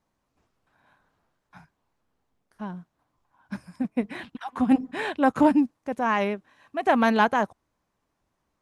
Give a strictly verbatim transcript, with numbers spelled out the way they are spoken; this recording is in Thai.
ค่ะเราควรเราควรกระจายไม่แต่มันแล้วแต่